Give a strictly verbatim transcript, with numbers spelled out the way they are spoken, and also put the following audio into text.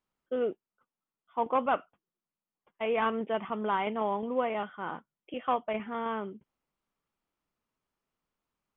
คือเขาก็แบบพยายามจะทำร้ายน้องด้วยอะค่ะที่เข้าไปห้าม